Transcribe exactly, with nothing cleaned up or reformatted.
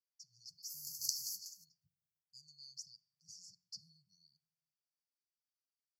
And then I was like, this is a terrible